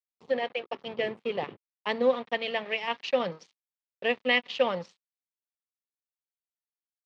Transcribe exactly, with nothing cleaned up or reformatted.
Gusto nating pakinggan sila. Ano ang kanilang reactions, reflections,